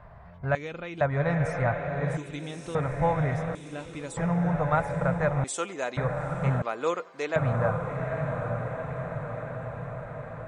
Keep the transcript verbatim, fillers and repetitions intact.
La guerra y la violencia, el sufrimiento de los pobres y la aspiración a un mundo más fraterno y solidario, el valor de la vida.